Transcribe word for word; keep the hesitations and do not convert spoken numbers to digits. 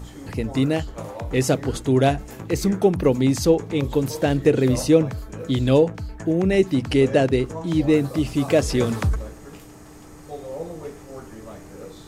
Argentina, esa postura es un compromiso en constante revisión y no una etiqueta de identificación.